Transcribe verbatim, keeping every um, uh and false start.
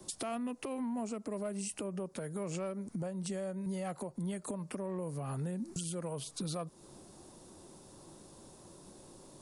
no to może prowadzić to do tego, że będzie niejako niekontrolowany wzrost zadłużenia.